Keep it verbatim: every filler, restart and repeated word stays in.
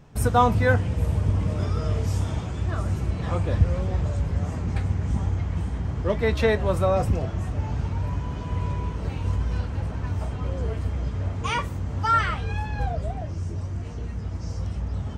Sit down here. Okay. Roque Chait was the last move.